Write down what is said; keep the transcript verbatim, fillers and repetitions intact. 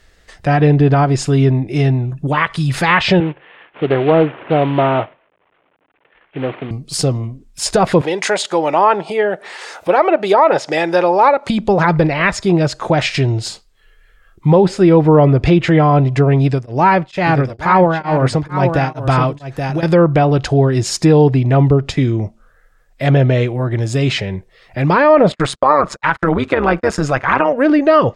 That ended obviously in, in wacky fashion. So there was some, uh, you know, some, some stuff of interest going on here. But I'm going to be honest, man, that a lot of people have been asking us questions, mostly over on the Patreon during either the live chat either or the, the power hour or something like that, about like that. whether Bellator is still the number two M M A organization. And my honest response after a weekend like this is like, I don't really know.